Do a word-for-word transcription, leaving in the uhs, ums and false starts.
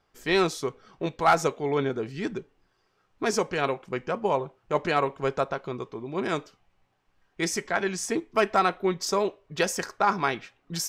defenso, um Plaza Colônia da vida. Mas é o Penharol que vai ter a bola. É o Penharol que vai estar atacando a todo momento. Esse cara, ele sempre vai estar na condição de acertar mais, de